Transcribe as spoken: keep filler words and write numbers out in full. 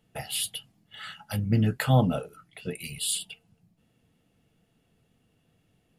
west, and Minocamo to the east.